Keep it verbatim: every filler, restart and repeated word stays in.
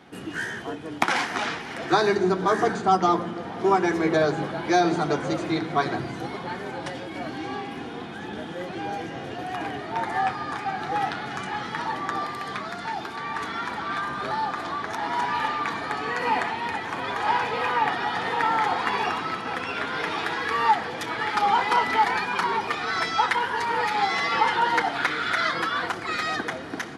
Well, it is a perfect start of two hundred meters girls under sixteen finals.